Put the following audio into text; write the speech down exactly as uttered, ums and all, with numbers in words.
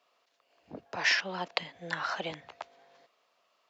пошла ты нахрен